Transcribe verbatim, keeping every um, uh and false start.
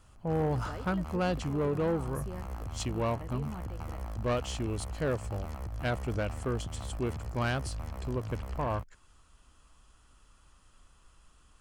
Oh, I'm glad you rode over, she welcomed, but she was careful, after that first swift glance, to look at Park.